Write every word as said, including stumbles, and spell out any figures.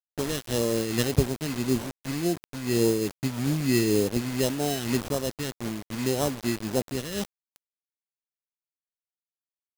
euh, les représentants des groupements qui euh, publient euh, régulièrement un observateur moral des, des acquéreurs.